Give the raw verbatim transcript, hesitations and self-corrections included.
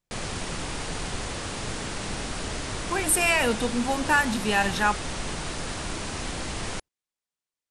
Pois é, eu tô com vontade de viajar